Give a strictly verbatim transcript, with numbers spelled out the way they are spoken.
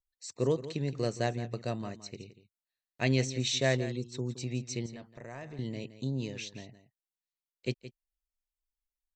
с кроткими глазами Богоматери. Они освещали лицо удивительно правильное и нежное.